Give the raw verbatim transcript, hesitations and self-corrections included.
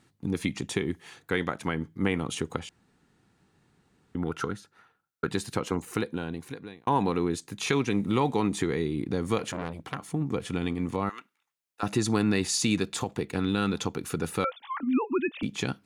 in the future too. Going back to my main answer to your question, more choice. But just to touch on Flip Learning, Flip Learning, our model is the children log onto a their virtual learning platform, virtual learning environment. That is when they see the topic and learn the topic for the first time, not with a teacher.